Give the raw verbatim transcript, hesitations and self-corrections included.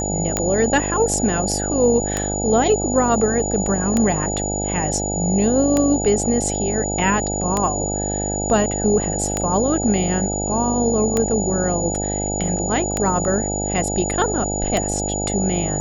Nibbler the house mouse, who, like Robert the brown rat, has no business here at all, but who has followed man all over the world, and like Robert, has become a pest to man.